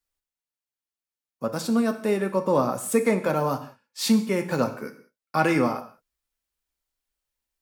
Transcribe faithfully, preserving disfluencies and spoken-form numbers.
私のやっていることは世間からは神経科学、あるいは